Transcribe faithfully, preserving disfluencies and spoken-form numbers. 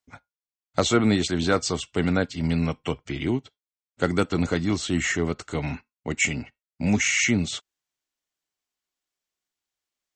Особенно если взяться вспоминать именно тот период, когда ты находился еще в таком очень мужчинском